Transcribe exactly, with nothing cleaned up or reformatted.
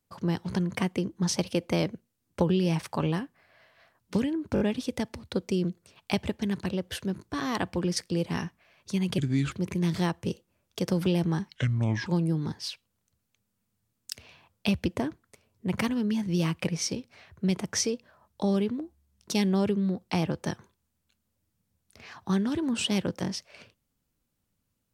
έχουμε όταν κάτι μας έρχεται πολύ εύκολα, μπορεί να προέρχεται από το ότι έπρεπε να παλέψουμε πάρα πολύ σκληρά για να κερδίσουμε την αγάπη και το βλέμμα ενός γονιού μας. Έπειτα, να κάνουμε μια διάκριση μεταξύ ώριμου και ανώριμου έρωτα. Ο ανώριμος έρωτας